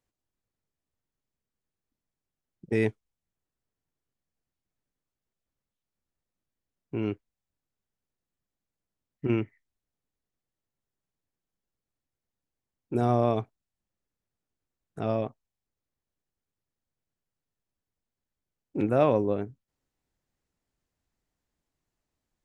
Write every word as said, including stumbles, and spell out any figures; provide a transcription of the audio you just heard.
ايه. امم. امم. اه. اه. لا والله.